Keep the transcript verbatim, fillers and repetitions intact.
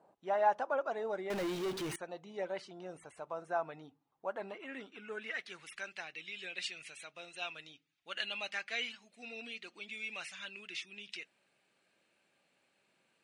Yaya taɓarɓarewar yanayi yake sanadiyar rashin yin sassaben zamani? Waɗanne irin illoli ake fuskanta dalilin rashin sassaben zamani? Waɗanne matakai hukumomi da ƙungiyoyi masu hannu da shuni ke